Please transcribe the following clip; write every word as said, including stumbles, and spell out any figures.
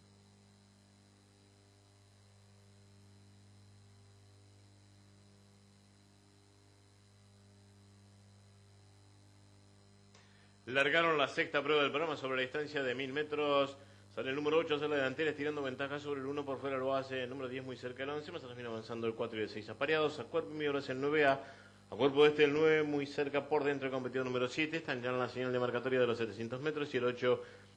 Largaron la sexta prueba del programa sobre la distancia de mil metros. Sale el número ocho, hace la delantera, estirando ventaja sobre el uno, por fuera lo hace el número diez muy cerca del once, más termina avanzando el cuatro y el seis apareados. A cuerpo mío ahora es el nueve A, a cuerpo este el nueve muy cerca por dentro, el competidor número siete. Están ya en la señal de marcatoria de los setecientos metros y el ocho